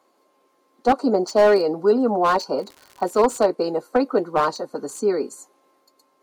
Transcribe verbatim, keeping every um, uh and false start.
Documentarian William Whitehead has also been a frequent writer for the series.